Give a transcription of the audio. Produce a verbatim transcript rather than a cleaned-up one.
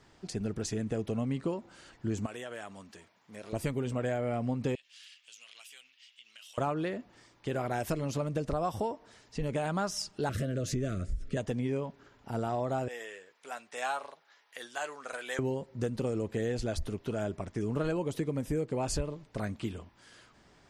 siendo el presidente autonómico Luis María Beamonte. Mi relación con Luis María Beamonte es una relación inmejorable. Quiero agradecerle no solamente el trabajo, sino que además la generosidad que ha tenido a la hora de plantear el dar un relevo dentro de lo que es la estructura del partido. Un relevo que estoy convencido que va a ser tranquilo.